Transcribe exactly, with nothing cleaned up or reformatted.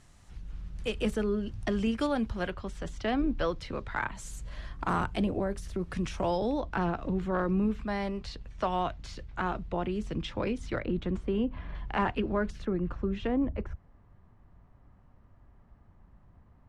It is a, a legal and political system built to oppress, uh, and it works through control uh, over movement, thought, uh, bodies, and choice, your agency. Uh, it works through inclusion, exclusion.